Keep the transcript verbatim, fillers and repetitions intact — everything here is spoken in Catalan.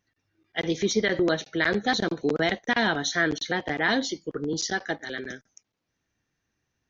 Edifici de dues plantes amb coberta a vessants laterals i cornisa catalana.